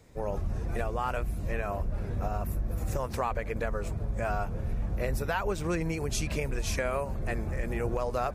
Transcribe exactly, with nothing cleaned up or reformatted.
world. You know, a lot of, you know, uh, philanthropic endeavors. Uh, and so that was really neat when she came to the show and, and, you know, welled up.